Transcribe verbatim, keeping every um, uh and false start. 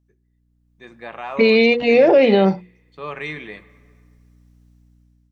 desgarrado. Sí, uy, no. Eso es horrible.